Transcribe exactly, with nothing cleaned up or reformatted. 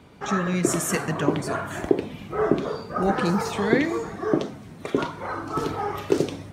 Julius has set the dogs off. Walking through.